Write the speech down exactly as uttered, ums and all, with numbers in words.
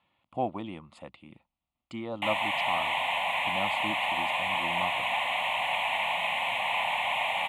"Poor William," said he, "dear, lovely child, who now sleeps with his angry mother."